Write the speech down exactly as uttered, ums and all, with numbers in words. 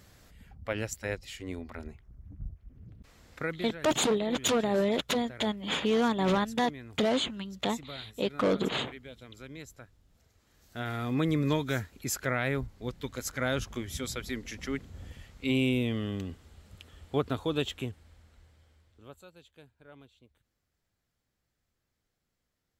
Поля стоят еще не убраны. Es popular por haber pertenecido a la banda thrash metal Exodus. Мы немного из краю, вот только с краюшку, все совсем чуть-чуть. И вот находочки. Двадцаточка, рамочник.